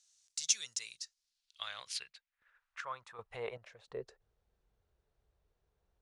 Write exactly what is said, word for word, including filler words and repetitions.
"Did you indeed?" I answered, trying to appear interested.